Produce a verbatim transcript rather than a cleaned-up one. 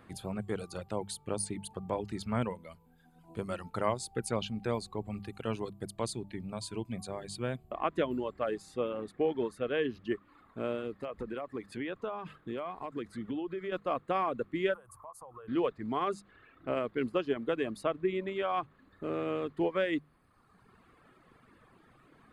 Līdz vēl nepieredzēt augstas prasības pat Baltijas mērogā. Piemēram, krāsas speciāli šim teleskopam tika ražota pēc pasūtījuma NASA rūpnīcā A S V. Atjaunotais uh, spogulis ar ežģi uh, tā tad ir atlikts vietā, jā, atlikts gludi vietā. Tāda pieredze pasaulē ļoti maz. Uh, pirms dažiem gadiem Sardīnijā uh, to veids.